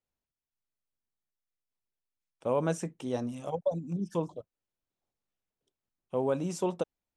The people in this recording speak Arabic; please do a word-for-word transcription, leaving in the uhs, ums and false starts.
فهو ماسك، يعني هو ليه سلطة. هو ليه سلطة